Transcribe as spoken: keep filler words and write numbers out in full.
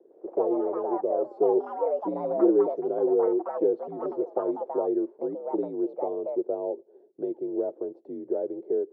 failure in that regard. So the iteration that I wrote just uses a fight, flight, or flee response without making reference to driving character.